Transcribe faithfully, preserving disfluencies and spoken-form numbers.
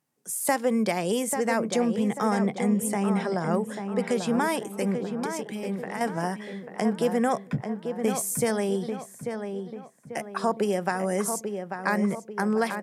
seven days seven without days jumping without on jumping and saying on hello and saying because hello, you might think we've disappeared forever and given up and given this, up silly, this silly uh, hobby of ours hobby of ours and, and left